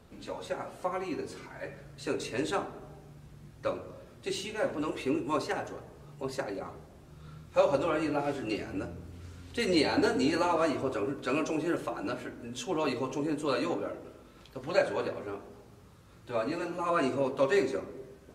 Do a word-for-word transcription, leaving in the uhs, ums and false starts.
脚下发力的踩，向前上蹬，这膝盖不能平往下转，往下压。还有很多人一拉是碾的，这碾的你一拉完以后，整个整个重心是反的，是你出手以后重心坐在右边，它不在左脚上，对吧？因为拉完以后到这个角。